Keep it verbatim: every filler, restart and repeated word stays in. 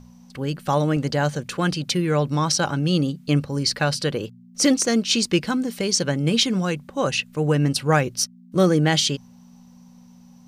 last week following the death of twenty-two-year-old Mahsa Amini in police custody. Since then, she's become the face of a nationwide push for women's rights. Lily Meshi